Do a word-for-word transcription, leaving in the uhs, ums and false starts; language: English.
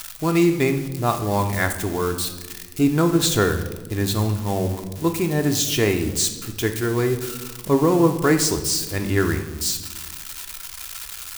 One evening, not long afterwards, he noticed her in his own home looking at his jades, particularly a row of bracelets and earrings.